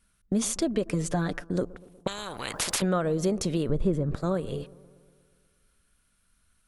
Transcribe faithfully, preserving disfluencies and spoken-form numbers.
Mister Bickersdyke looked forward to tomorrow's interview with his employee.